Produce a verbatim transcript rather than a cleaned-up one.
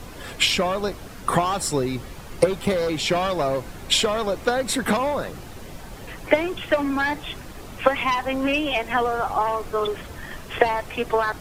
Charlotte Crossley, a k a. Charlo. Charlotte, thanks for calling. Thanks so much for having me, and hello to all those sad people out